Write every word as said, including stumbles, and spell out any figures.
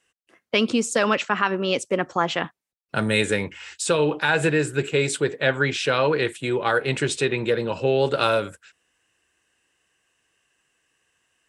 Thank you so much for having me. It's been a pleasure. Amazing. So as it is the case with every show, if you are interested in getting a hold of